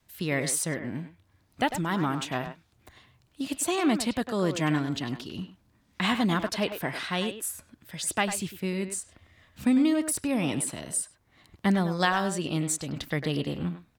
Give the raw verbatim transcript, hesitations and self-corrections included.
fear is certain. That's my mantra. You could say I'm a typical adrenaline junkie. I have an appetite for heights, for spicy foods, for new experiences, and a lousy instinct for dating.